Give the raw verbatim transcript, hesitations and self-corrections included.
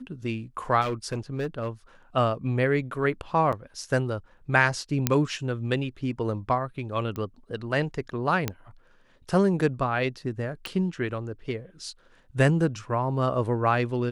the crowd sentiment of a merry grape harvest and the massed emotion of many people embarking on an Atlantic liner, telling goodbye to their kindred on the piers, then the drama of arrival